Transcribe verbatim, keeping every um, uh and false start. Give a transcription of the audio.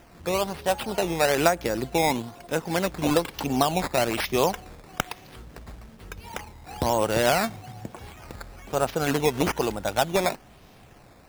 Τώρα θα φτιάξουμε τα βιβαρελάκια. Λοιπόν, έχουμε ένα κιλό κιμά μοσχαρίσιο. Ωραία. Τώρα αυτό είναι λίγο δύσκολο με τα γάντια, αλλά